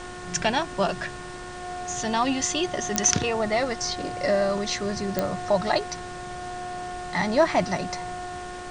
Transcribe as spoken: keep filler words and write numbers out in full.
it's gonna work. So now you see there's a display over there which uh, which shows you the fog light and your headlight.